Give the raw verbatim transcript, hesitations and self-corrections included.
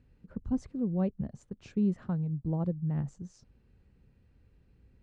In crepuscular whiteness, the trees hung in blotted masses.